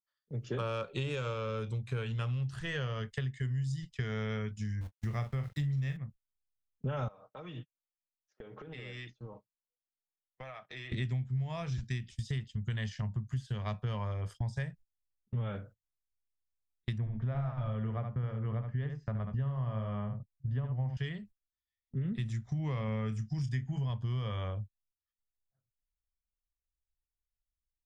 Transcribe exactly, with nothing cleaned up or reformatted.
Ok. Euh, et euh, donc, euh, il m'a montré euh, quelques musiques euh, du, du rappeur Eminem. Ah, ah oui, c'est quand même connu, ouais, Et effectivement. voilà. Et, et donc, moi, j'étais, tu sais, tu me connais, je suis un peu plus euh, rappeur euh, français. Ouais. Et donc là, euh, le rap, euh, le rap U S, ça m'a bien, euh, bien branché. Hmm. Et du coup, euh, du coup, je découvre un peu. euh,